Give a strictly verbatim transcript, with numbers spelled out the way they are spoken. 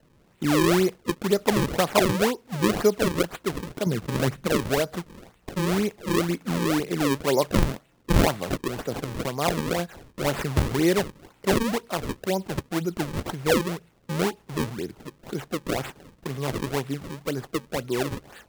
E eu queria começar falando do seu projeto especificamente, mas projeto que ele, ele, ele coloca nova implementação chamada nossa barreira quando as contas públicas estiverem no vermelho. Se eu explicasse para os nossos ouvintes e telespectadores